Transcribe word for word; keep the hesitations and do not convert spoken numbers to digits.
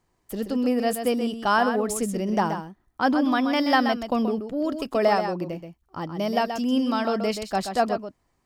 ಹಸ್ರು ತುಂಬಿದ್ ರಸ್ತೆಲಿ ಕಾರ್ ಓಡ್ಸಿದ್ರಿಂದ ಅದು ಮಣ್ಣೆಲ್ಲ ಮೆತ್ಕೊಂಡು ಪೂರ್ತಿ ಕೊಳೆ ಆಗೋಗಿದೆ. ಅದ್ನೆಲ್ಲ ಕ್ಲೀನ್ ಮಾಡೋದೆಷ್ಟ್ ಕಷ್ಟ ಗೊತ್ತಾ?